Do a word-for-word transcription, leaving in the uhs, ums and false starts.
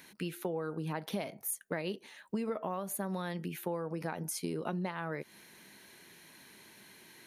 before we had kids, right? We were all someone before we got into a marriage.